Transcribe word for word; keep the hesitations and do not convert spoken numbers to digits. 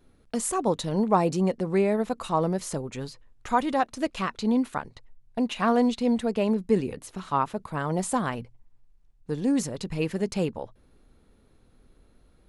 A subaltern riding at the rear of a column of soldiers trotted up to the captain in front and challenged him to a game of billiards for half a crown a side, the loser to pay for the table.